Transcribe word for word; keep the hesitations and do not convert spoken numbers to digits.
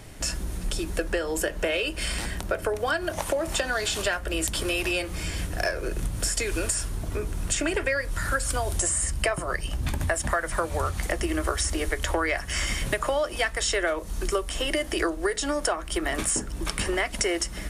keep the bills at bay. But for one fourth-generation Japanese-Canadian uh, student, she made a very personal discovery as part of her work at the University of Victoria. Nicole Yakashiro located the original documents connected